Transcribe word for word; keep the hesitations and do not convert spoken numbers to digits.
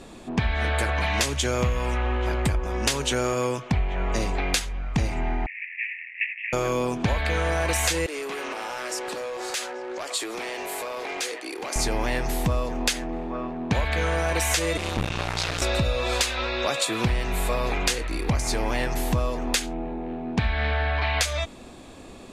I got my mojo, I got my mojo. Hey, hey. Oh, walking around the city with my eyes closed. Watch your info, baby, what's your info? Walking around the city with my eyes closed. Watch your info, baby, what's your info?